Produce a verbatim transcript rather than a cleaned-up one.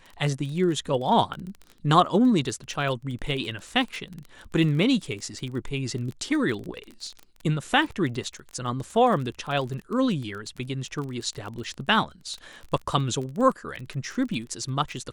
As the years go on, not only does the child repay in affection, but in many cases he repays in material ways. In the factory districts and on the farm, the child in early years begins to reestablish the balance, becomes a worker, and contributes as much as the